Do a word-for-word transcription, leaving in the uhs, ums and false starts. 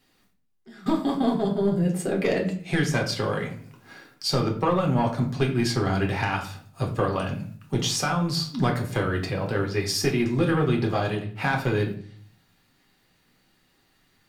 Oh, that's so good. Here's that story. So the Berlin Wall completely surrounded half of Berlin, which sounds like a fairy tale. There was a city literally divided, half of it